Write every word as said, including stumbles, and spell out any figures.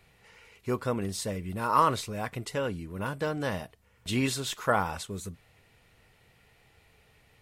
He'll come in and save you. Now, honestly, I can tell you, when I done that, Jesus Christ was the